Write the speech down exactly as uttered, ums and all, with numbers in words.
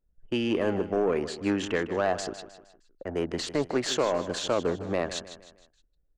He and the boys used their glasses, and they distinctly saw the southern masses.